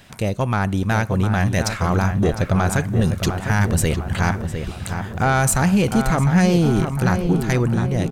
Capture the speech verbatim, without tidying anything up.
แกก็มาดีมากกว่านี้มาตั้งแต่เช้าละบวกไปประมาณสัก หนึ่งจุดห้าเปอร์เซ็นต์ นะครับสาเหตุที่ทำให้ตลาดหุ้นไทยวันนี้เนี่ย